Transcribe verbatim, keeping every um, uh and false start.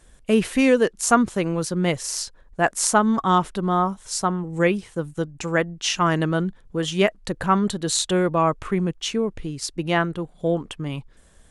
A fear that something was amiss, that some aftermath, some wraith of the dread Chinaman was yet to come to disturb our premature peace, began to haunt me.